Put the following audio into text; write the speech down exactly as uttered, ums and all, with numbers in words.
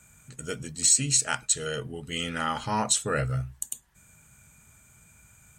that the deceased actor will be in our hearts forever.